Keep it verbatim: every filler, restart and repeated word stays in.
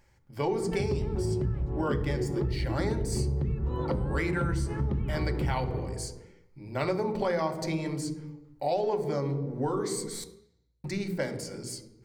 Those games were against the Giants, the Raiders, and the Cowboys. None of them playoff teams. All of them worse defenses